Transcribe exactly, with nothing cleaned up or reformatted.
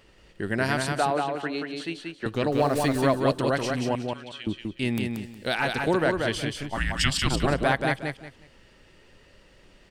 You're going to have some dollars in free agency. You're going to want to figure out what direction you want to in at the quarterback position. Are you just going to run it back next?